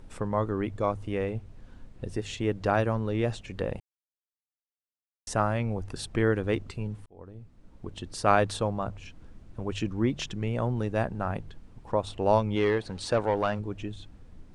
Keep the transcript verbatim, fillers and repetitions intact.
for Marguerite Gauthier, as if she had died only yesterday. Sighing with the spirit of eighteen forty, which had sighed so much, and which had reached me only that night, across long years and several languages,